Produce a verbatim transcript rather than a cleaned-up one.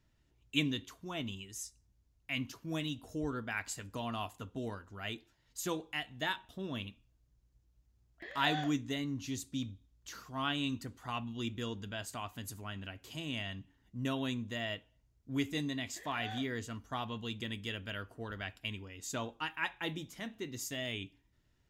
in the twenties and twenty quarterbacks have gone off the board, right? So at that point, I would then just be trying to probably build the best offensive line that I can, knowing that within the next five years, I'm probably going to get a better quarterback anyway. So I, I, I'd be tempted to say